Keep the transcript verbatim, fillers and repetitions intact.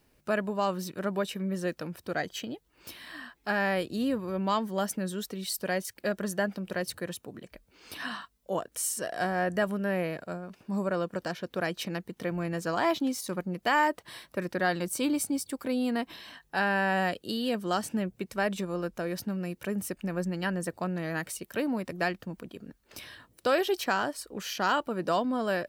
перебував з робочим візитом в Туреччині і мав, власне, зустріч з турецьк... президентом Турецької Республіки. От, де вони говорили про те, що Туреччина підтримує незалежність, суверенітет, територіальну цілісність України і, власне, підтверджували той основний принцип невизнання незаконної анексії Криму і так далі, тому подібне. В той же час у США повідомили